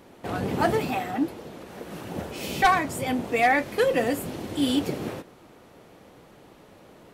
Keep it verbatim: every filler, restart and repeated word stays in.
On the other hand, sharks and barracudas eat